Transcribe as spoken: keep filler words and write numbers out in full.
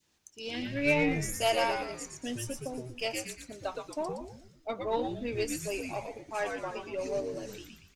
The embryo set up as principal guest conductor, a role previously occupied by Yoel Levi.